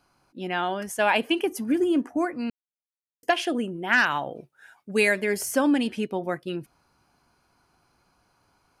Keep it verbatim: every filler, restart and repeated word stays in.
you know? So I think it's really important, especially now where there's so many people working